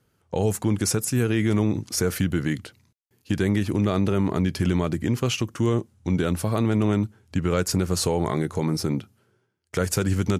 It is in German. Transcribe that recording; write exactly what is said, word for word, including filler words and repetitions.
auch aufgrund gesetzlicher Regelungen sehr viel bewegt. Hier denke ich unter anderem an die Telematikinfrastruktur und deren Fachanwendungen, die bereits in der Versorgung angekommen sind. Gleichzeitig wird